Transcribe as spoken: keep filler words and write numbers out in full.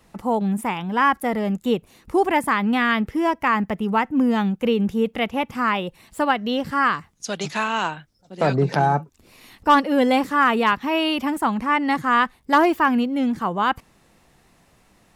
พงษ์แสงลาภเจริญกิจผู้ประสานงานเพื่อการปฏิวัติเมืองกรีนพีซประเทศไทยสวัสดีค่ะสวัสดีค่ะสวัสดีครับก่อนอื่นเลยค่ะอยากให้ทั้งสองท่านนะคะเล่าให้ฟังนิดนึงค่ะว่า